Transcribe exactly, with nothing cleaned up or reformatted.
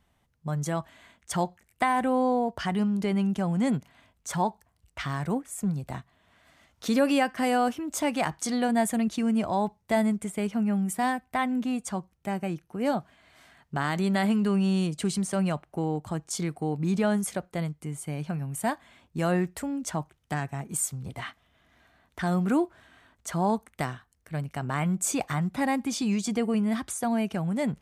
먼저 적다로 발음되는 경우는 적다로 씁니다. 기력이 약하여 힘차게 앞질러 나서는 기운이 없다는 뜻의 형용사 딴기 적다가 있고요. 말이나 행동이 조심성이 없고 거칠고 미련스럽다는 뜻의 형용사 열퉁적다가 있습니다. 다음으로 적다, 그러니까 많지 않다란 뜻이 유지되고 있는 합성어의 경우는